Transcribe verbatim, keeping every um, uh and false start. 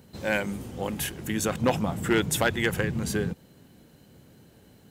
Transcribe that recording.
Ähm, und wie gesagt, nochmal, für Zweitliga-Verhältnisse